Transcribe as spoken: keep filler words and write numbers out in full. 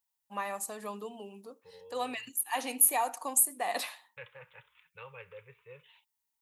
o maior São João do mundo. Oh. Pelo menos a gente se autoconsidera. Não, mas deve ser.